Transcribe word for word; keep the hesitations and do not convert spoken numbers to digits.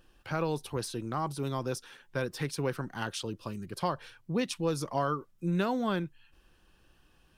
pedals, twisting knobs, doing all this, that it takes away from actually playing the guitar, which was our, no one,